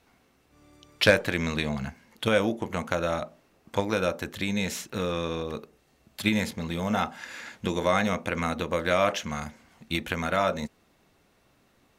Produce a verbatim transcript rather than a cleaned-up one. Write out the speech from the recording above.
četiri miliona. To je ukupno kada pogledate trinaest, trinaest miliona dugovanja prema dobavljačima i prema radnicima.